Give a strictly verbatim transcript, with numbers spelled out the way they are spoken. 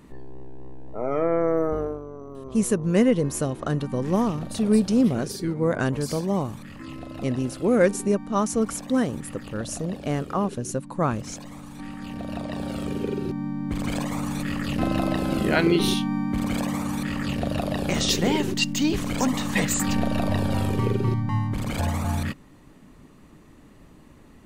He submitted himself under the law to redeem us who were under the law. In these words, the apostle explains the person and office of Christ. Ja, nicht. Er schläft tief und fest.